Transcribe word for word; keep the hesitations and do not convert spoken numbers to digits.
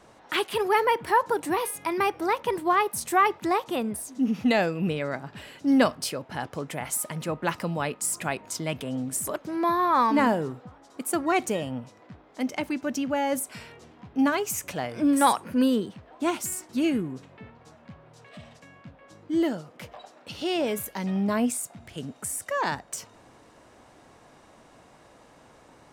I can wear my purple dress and my black and white striped leggings. No, Mira, not your purple dress and your black and white striped leggings. But, Mom... No, it's a wedding, and everybody wears nice clothes. Not me. Yes, you. Look, here's a nice pink skirt.